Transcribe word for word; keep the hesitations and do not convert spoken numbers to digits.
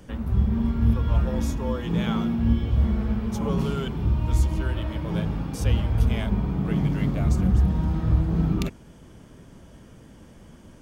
From the whole story down to elude the security people that say you can't bring the drink downstairs.